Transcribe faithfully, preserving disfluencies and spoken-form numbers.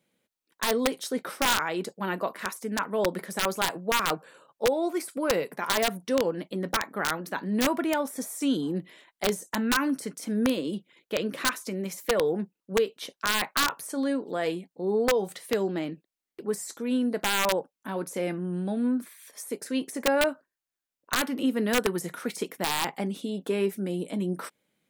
I literally cried when I got cast in that role, because I was like, wow, all this work that I have done in the background that nobody else has seen has amounted to me getting cast in this film, which I absolutely loved filming. It was screened about, I would say, a month, six weeks ago. I didn't even know there was a critic there, and he gave me an incredible